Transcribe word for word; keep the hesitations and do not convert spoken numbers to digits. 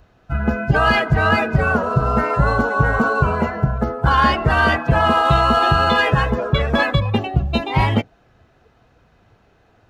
Joy, joy, joy. I've got joy like a river. And